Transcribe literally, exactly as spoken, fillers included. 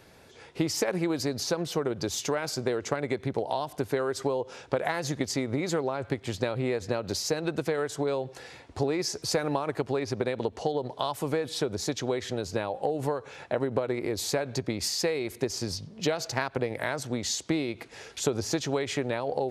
He said he was in some sort of distress and they were trying to get people off the Ferris wheel. But as you can see, these are live pictures now. He has now descended the Ferris wheel. Police, Santa Monica police, have been able to pull him off of it. So the situation is now over. Everybody is said to be safe. This is just happening as we speak. So the situation now over.